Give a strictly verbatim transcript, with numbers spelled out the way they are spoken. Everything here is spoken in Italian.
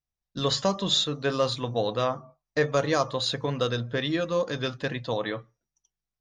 Lo status della sloboda è variato a seconda del periodo e del territorio.